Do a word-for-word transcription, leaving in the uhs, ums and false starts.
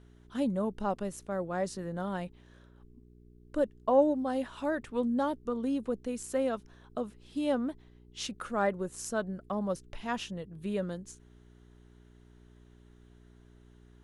I know Papa is far wiser than I, but oh, my heart will not believe what they say of, of him," she cried with sudden, almost passionate vehemence.